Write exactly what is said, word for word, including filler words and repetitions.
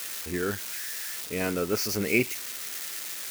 here, and uh, this is an eighteen